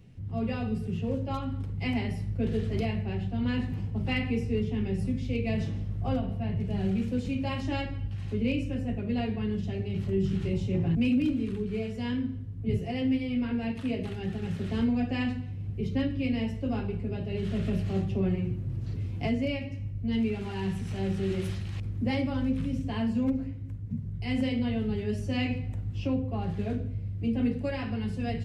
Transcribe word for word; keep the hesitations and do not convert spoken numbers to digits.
Ahogy augusztus óta ehhez kötött egy Elfás Tamás a felkészülésemhez szükséges alapfeltételek biztosítását, hogy részt veszek a világbajnokság népszerűsítésében. Még mindig úgy érzem, hogy az eredményeimmel már kiérdemeltem ezt a támogatást, és nem kéne ezt további követelésekhez kapcsolni. Ezért nem írom alá ezt a szerződést. De egy valamit tisztázzunk, ez egy nagyon nagy összeg, sokkal több, mint amit korábban a szövetség